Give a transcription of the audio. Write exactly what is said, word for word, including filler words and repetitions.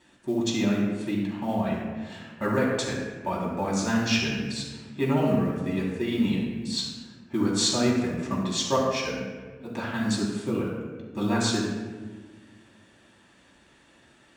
forty-eight feet high, erected by the Byzantines in honour of the Athenians, who had saved them from destruction at the hands of Philip the Lacedaemonian.